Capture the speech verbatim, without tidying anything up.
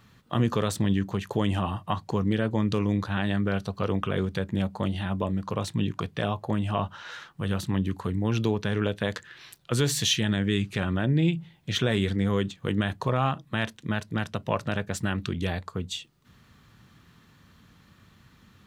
Amikor azt mondjuk, hogy konyha, akkor mire gondolunk, hány embert akarunk leültetni a konyhába, amikor azt mondjuk, hogy te a konyha, vagy azt mondjuk, hogy mosdóterületek, az összes ilyenen végig kell menni, és leírni, hogy, hogy mekkora, mert, mert, mert a partnerek ezt nem tudják, hogy